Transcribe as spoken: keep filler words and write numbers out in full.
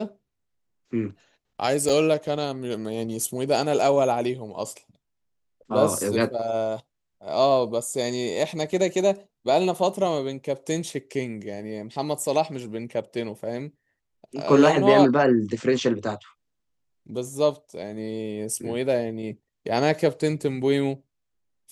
امم. عايز اقول لك انا م- يعني اسمه ايه ده، انا الاول عليهم اصلا. اه يا بس ف بجد. اه بس يعني احنا كده كده بقالنا فترة ما بنكابتنش الكينج، يعني محمد صلاح مش بنكابتنه، فاهم؟ آه، كل واحد لان بيعمل هو بقى الديفرنشال بتاعته. بالظبط يعني اسمه امم. ايه ده يعني يعني انا كابتنت مبويمو،